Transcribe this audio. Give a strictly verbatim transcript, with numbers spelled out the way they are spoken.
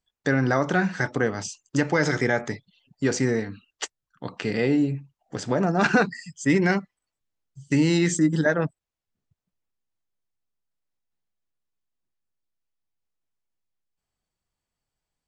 pero en la otra apruebas, ya puedes retirarte. Y yo así de, ok, pues bueno, ¿no? Sí, ¿no? Sí, sí, claro.